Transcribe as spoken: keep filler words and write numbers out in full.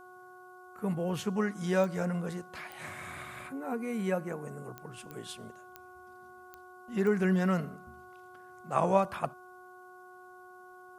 그 모습을 이야기하는 것이 다양하게 이야기하고 있는 걸 볼 수가 있습니다. 예를 들면은 나와 다